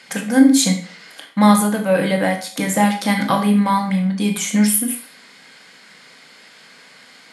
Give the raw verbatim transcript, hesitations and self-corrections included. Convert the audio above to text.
yaptırdığın için mağazada böyle belki gezerken alayım mı almayayım mı diye düşünürsünüz.